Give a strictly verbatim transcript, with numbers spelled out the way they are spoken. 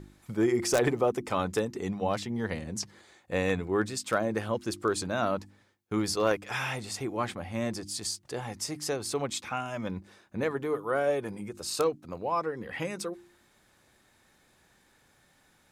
excited about the content in washing your hands, and we're just trying to help this person out who's like, ah, I just hate washing my hands. It's just, ah, it takes up so much time, and I never do it right, and you get the soap and the water, and your hands are...